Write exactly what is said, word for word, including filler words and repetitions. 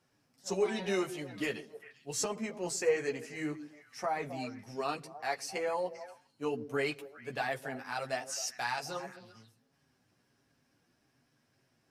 So what do you do if you get it? Well, some people say that if you try the grunt exhale, you'll break the diaphragm out of that spasm.